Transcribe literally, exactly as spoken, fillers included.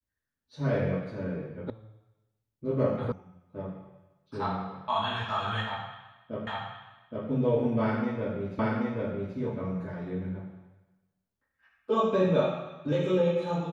ใช่ครับใช่แบบแล้วแบบคนครับเชิครับญนะครับต่อได้เลยต่อได้เลยครับแบบแบบคุณโดคุณบาสนี่แบบมีที่ออกกำลังกายเยอะไหมครับก็เป็นแบบเล็กๆครับ